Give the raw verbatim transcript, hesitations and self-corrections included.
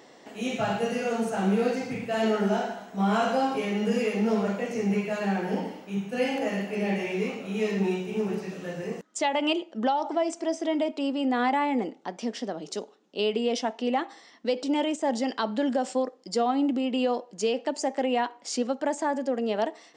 ഈ പദ്ധതികളും സംയോജിപ്പിക്കാനുള്ള മാർഗം എന്ത് എന്ന് ഉറക്കെ ചിന്തിക്കാനാണ് ഇത്രയും തിരക്കിനിടയിൽ ഈ ഒരു മീറ്റിംഗ് വെച്ചിട്ടുള്ളത്. ചടങ്ങിൽ block vice president T V Narayanan അധ്യക്ഷത വഹിച്ചു. A D A Shakeela, veterinary surgeon Abdul Gafoor, joint B D O Jacob Zacharia, Sivaprasad തുടങ്ങിയവർ